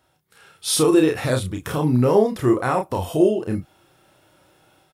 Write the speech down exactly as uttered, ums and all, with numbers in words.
so that it has become known throughout the whole empire